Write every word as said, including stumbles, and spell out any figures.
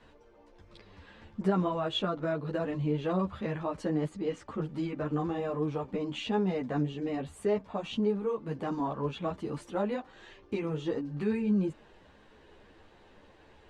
دما و شاد و گهدارن هیجاب خیر هاتن اس بی اس کردی برنامه روژا پنج شمه دمجمیر سه پاشنیو رو به دما روژلاتی استرالیا ایروژ دوی نیز